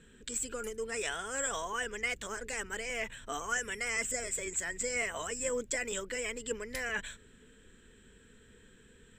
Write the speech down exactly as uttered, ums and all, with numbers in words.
किसी को नहीं दूंगा यार। ओए मन्ना थोर का हमारे, ओए मन्ना ऐसे वैसे इंसान से, ओए ये ऊंचा नहीं होगा यानी कि मन्ना